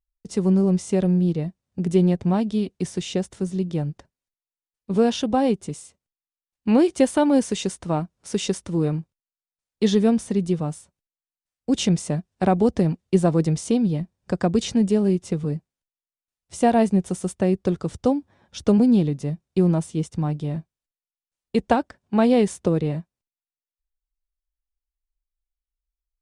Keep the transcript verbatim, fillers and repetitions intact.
в унылом сером мире, где нет магии и существ из легенд. Вы ошибаетесь. Мы, те самые существа, существуем и живем среди вас. Учимся, работаем и заводим семьи, как обычно делаете вы. Вся разница состоит только в том, что мы не люди, и у нас есть магия. Итак, моя история.